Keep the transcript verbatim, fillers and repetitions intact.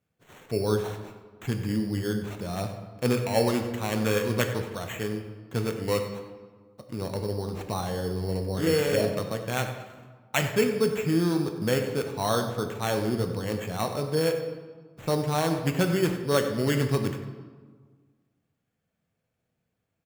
forced to do weird stuff, and it always kind of, it was like refreshing, because it looked, you know, a little more inspired, and a little more yeah. and stuff like that. I think The Tomb makes it hard for Ty Lue to branch out a bit sometimes, because we just, we're like, well, we can put the